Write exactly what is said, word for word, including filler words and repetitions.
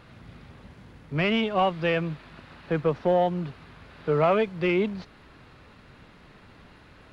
Many of them who performed heroic deeds